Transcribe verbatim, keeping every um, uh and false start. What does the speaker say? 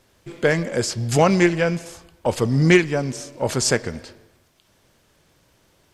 Big Bang as one millionth of a millionth of a second.